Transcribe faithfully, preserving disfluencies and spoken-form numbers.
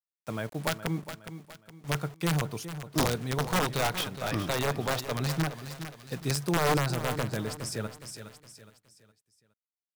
tämä joku vaikka, vaikka, vaikka kehotus, tai joku call to action tai, mm. tai joku vastaava, niin sit mä, et, ja se tulee yleensä rakenteellisesti siellä.